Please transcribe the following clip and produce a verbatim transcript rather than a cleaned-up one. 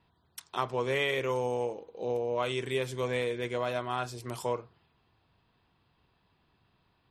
a poder o, o hay riesgo de, de que vaya más, es mejor